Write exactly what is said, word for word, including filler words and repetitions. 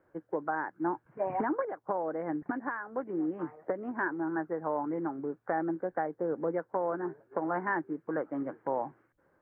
สิบกว่าบาทเนาะยังบ่อยากพอเด้หั่นมันทางบ่ดีแต่นี่หาเมืองนาเสทองนี่หนองบึกไกลมันก็ไกลเติบบ่อยากพอนะสองร้อยห้าสิบพุ่นแหละจังอยากพอ